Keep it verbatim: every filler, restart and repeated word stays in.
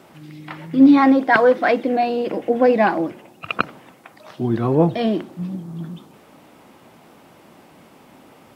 Inihani tawe fa iti may uway raot. Uway raot? Eh.